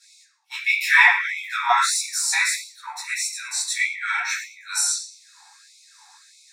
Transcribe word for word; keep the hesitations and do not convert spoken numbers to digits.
In the category of most successful contestants to emerge from this.